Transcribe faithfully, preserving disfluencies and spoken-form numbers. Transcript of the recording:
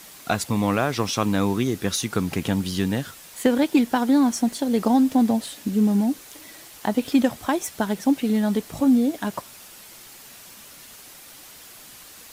À ce moment-là, Jean-Charles Naouri est perçu comme quelqu'un de visionnaire. C'est vrai qu'il parvient à sentir les grandes tendances du moment. Avec Leader Price, par exemple, il est l'un des premiers à